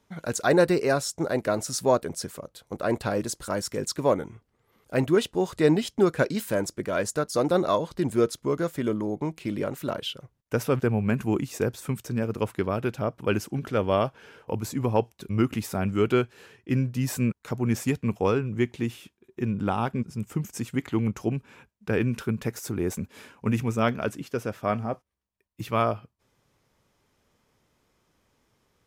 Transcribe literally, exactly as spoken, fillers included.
als einer der ersten ein ganzes Wort entziffert und einen Teil des Preisgelds gewonnen. Ein Durchbruch, der nicht nur K I-Fans begeistert, sondern auch den Würzburger Philologen Kilian Fleischer. Das war der Moment, wo ich selbst fünfzehn Jahre darauf gewartet habe, weil es unklar war, ob es überhaupt möglich sein würde, in diesen carbonisierten Rollen wirklich in Lagen, es sind fünfzig Wicklungen drum, da innen drin Text zu lesen. Und ich muss sagen, als ich das erfahren habe, ich war